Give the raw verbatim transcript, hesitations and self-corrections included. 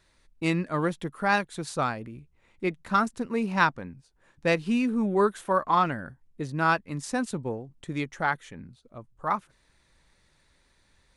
In aristocratic society, it constantly happens that he who works for honor is not insensible to the attractions of profit.